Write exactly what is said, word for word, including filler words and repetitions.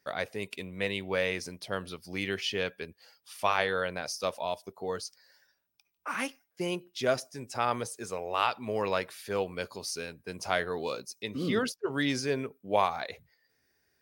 I think, in many ways in terms of leadership and fire and that stuff off the course. I think Justin Thomas is a lot more like Phil Mickelson than Tiger Woods. And mm. here's the reason why.